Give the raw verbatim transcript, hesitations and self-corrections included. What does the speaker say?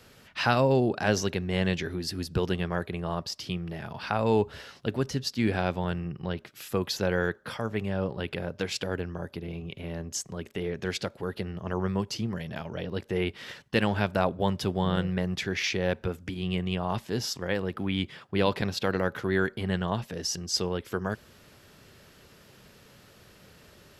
How, as like a manager who's who's building a marketing ops team now, how like what tips do you have on like folks that are carving out like uh, their start in marketing and like they they're stuck working on a remote team right now, right? Like they they don't have that one-to-one mentorship of being in the office, right? Like we we all kind of started our career in an office, and so like for marketing